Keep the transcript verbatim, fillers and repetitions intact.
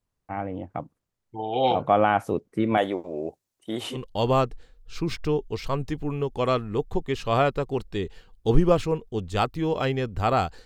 อะไรเงี้ยครับแล้วก็ล่าสุดที่มาอยู่ที่অবাধ, সুষ্ঠু ও শান্তিপূর্ণ করার লক্ষ্যকে সহায়তা করতে অভিবাসন ও জাতীয় আইনের ধারা